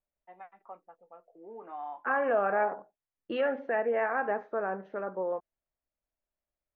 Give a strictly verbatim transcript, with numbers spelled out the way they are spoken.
Hai mai incontrato qualcuno? Allora, io in Serie A adesso lancio la bomba.